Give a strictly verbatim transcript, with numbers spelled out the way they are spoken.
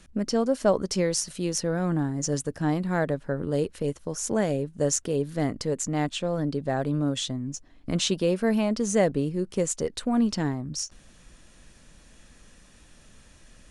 Matilda felt the tears suffuse her own eyes as the kind heart of her late faithful slave thus gave vent to its natural and devout emotions, and she gave her hand to Zebby, who kissed it twenty times.